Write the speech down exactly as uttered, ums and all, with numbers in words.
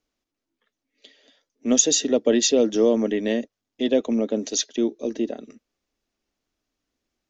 No sé si la perícia del jove mariner era com la que ens descriu el Tirant.